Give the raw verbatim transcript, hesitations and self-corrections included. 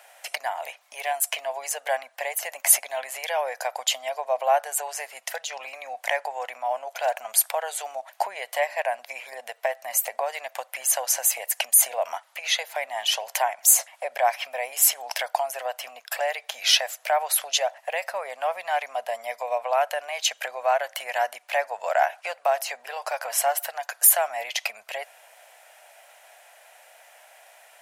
Signali. Iranski novoizabrani predsjednik signalizirao je kako će njegova vlada zauzeti tvrđu liniju u pregovorima o nuklearnom sporazumu koji je Teheran dvije hiljade petnaeste. godine potpisao sa svjetskim silama, piše Financial Times. Ebrahim Raisi, ultrakonzervativni klerik i šef pravosuđa, rekao je novinarima da njegova vlada neće pregovarati radi pregovora i odbacio bilo kakav sastanak sa američkim predsjednikom.